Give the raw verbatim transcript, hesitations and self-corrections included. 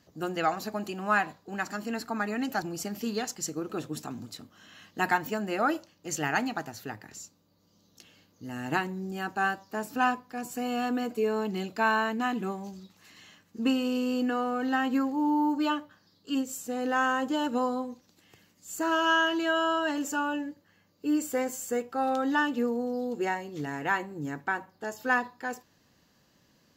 donde vamos a continuar unas canciones con marionetas muy sencillas que seguro que os gustan mucho. La canción de hoy es La araña patas flacas. La araña patas flacas se metió en el canalón, vino la lluvia y se la llevó, salió el sol y se secó la lluvia y la araña patas flacas